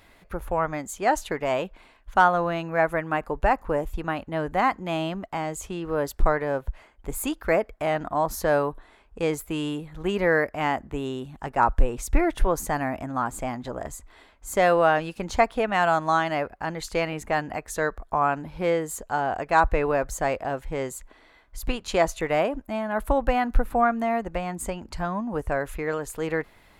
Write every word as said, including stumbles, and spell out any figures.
performance yesterday following Reverend Michael Beckwith. You might know that name as he was part of The Secret and also is the leader at the Agape Spiritual Center in Los Angeles. So uh, you can check him out online. I understand he's got an excerpt on his uh, Agape website of his speech yesterday. And our full band performed there, the band Saint Tone, with our fearless leader,